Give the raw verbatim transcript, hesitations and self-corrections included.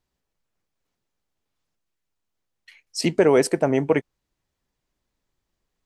Sí, pero es que también, por